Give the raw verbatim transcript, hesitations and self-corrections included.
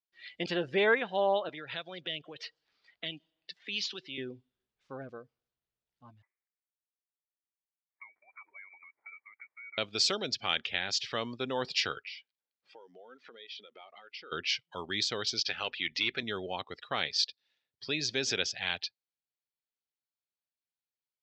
into the very hall of your heavenly banquet and to feast with you forever. Amen. Of the Sermons podcast from the North Church. For more information about our church or resources to help you deepen your walk with Christ, please visit us at